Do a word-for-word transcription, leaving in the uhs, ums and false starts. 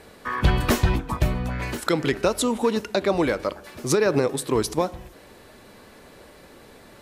В комплектацию входит аккумулятор, зарядное устройство,